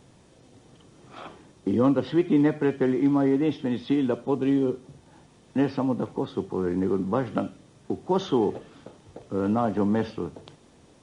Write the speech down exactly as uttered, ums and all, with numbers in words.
I onda svi ti neprijatelji imaju jedinstveni cilj da podriju ne samo da Kosovo podriju, nego baš da u Kosovu e, nađu mjesto